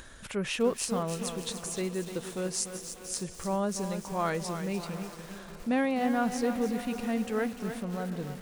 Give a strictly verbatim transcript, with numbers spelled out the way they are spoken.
After a short silence which succeeded the first surprise and inquiries of meeting, Marianne asked Edward if he came directly from London.